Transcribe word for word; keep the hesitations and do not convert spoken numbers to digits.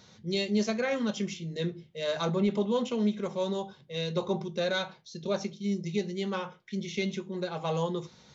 nie, nie zagrają na czymś innym albo nie podłączą mikrofonu do komputera w sytuacji, kiedy nie ma pięćdziesięciu kunde Avalonów,